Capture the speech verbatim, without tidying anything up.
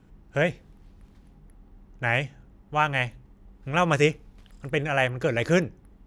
เฮ้ยไหนว่าไงมึงเล่ามาสิมันเป็นอะไรมันเกิดอะไรขึ้น